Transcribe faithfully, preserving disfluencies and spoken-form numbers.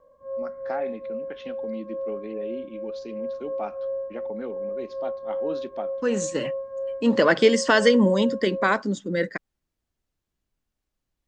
Uma carne que eu nunca tinha comido e provei aí e gostei muito foi o pato. Já comeu alguma vez pato? Arroz de pato. Pois é. Então, aqui eles fazem muito, tem pato no supermercado.